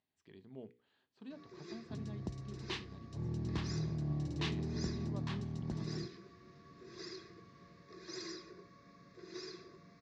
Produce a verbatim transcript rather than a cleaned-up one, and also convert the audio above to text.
ですけれども、それだと加算されないっていうことになりますので、えー、それはどういうふうに考えて